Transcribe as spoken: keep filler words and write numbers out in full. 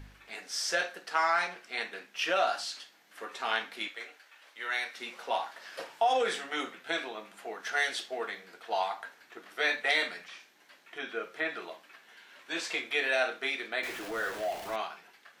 and set the time and adjust for timekeeping your antique clock. Always remove the pendulum before transporting the clock to prevent damage to the pendulum. This can get it out of beat and make it to where it won't run.